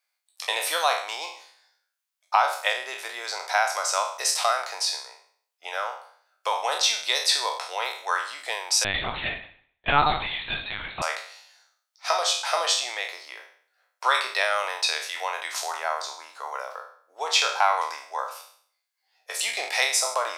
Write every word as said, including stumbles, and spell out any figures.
And if you're like me, I've edited videos in the past myself. It's time consuming, you know? But once you get to a point where you can say, okay, and I like to use this too, it's like, how much, how much do you make a year? Break it down into if you want to do forty hours a week or whatever. What's your hourly worth? If you can pay somebody